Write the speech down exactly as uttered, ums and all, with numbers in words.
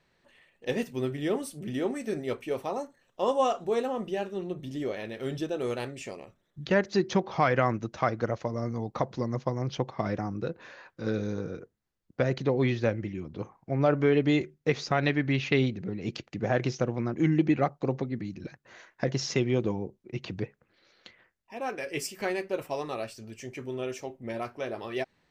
Evet, bunu biliyor musun? Biliyor muydun yapıyor falan. Ama bu, bu eleman bir yerden onu biliyor. Yani önceden öğrenmiş onu. Gerçi çok hayrandı Tiger'a falan, o Kaplan'a falan çok hayrandı. Ee, Belki de o yüzden biliyordu. Onlar böyle bir efsanevi bir şeydi, böyle ekip gibi. Herkes tarafından ünlü bir rock grubu gibiydiler. Herkes seviyordu o ekibi. Herhalde eski kaynakları falan araştırdı. Çünkü bunları çok meraklı eleman.